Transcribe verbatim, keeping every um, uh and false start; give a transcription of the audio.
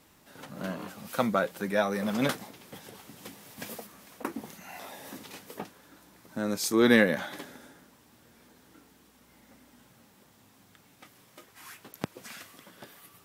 Alright, I'll come back to the galley in a minute. And the saloon area.